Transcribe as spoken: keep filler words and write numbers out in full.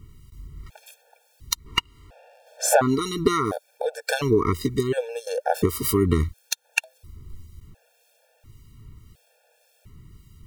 Sandana da odi kan wo afibiam ne ye afefufuru da